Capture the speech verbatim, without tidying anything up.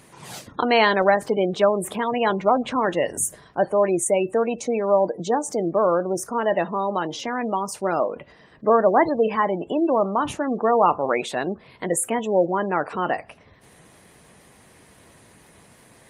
A man arrested in Jones County on drug charges. Authorities say thirty-two-year-old Justin Bird was caught at a home on Sharon Moss Road. Bird allegedly had an indoor mushroom grow operation and a Schedule one narcotic.